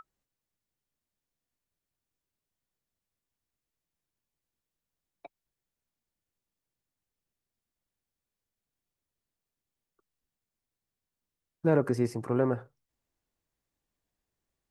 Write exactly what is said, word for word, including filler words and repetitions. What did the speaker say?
Claro que sí, sin problema.